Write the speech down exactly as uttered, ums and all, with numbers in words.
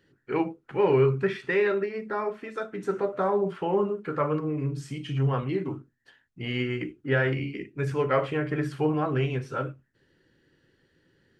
Eu, pô, eu testei ali e tal, fiz a pizza total no forno, que eu tava num, num sítio de um amigo, e, e aí nesse local tinha aqueles fornos a lenha, sabe?